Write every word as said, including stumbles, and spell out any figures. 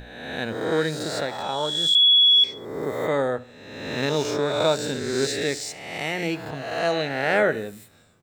And according to psychologists, for mental shortcuts and heuristics and a compelling narrative,